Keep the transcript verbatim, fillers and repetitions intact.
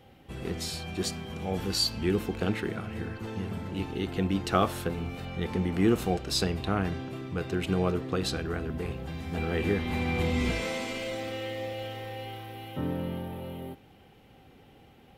It's just all this beautiful country out here. You know, it can be tough and, and it can be beautiful at the same time, but there's no other place I'd rather be than right here.